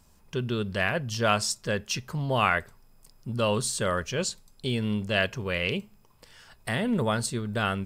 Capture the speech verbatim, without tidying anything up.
To do that, just uh, check mark those searches in that way. And once you've done